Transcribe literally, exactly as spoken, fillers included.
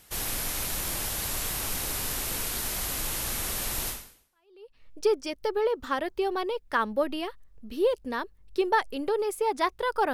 ଯେ ଯେତେବେଳେ ଭାରତୀୟମାନେ କାମ୍ବୋଡିଆ, ଭିଏତନାମ କିମ୍ବା ଇଣ୍ଡୋନେସିଆ ଯାତ୍ରା କରନ୍ତି